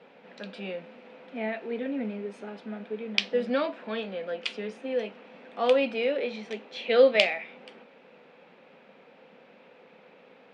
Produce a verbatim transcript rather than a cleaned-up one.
Up to you. Yeah, we don't even need this last month. We do nothing. There's no point in it. Like, seriously, like, all we do is just, like, chill there.